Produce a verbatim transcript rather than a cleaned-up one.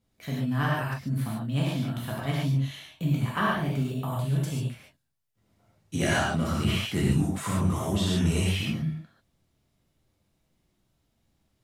Kriminalakten von Märchen und Verbrechen in der A R D-Audiothek. Ihr habt noch nicht genug von Gruselmärchen?